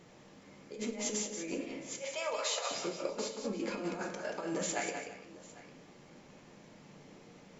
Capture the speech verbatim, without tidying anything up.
If necessary, safety workshops will also be conducted on the site.